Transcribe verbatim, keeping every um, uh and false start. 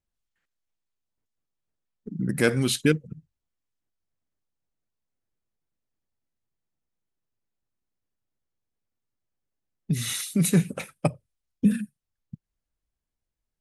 دي كانت مشكلة.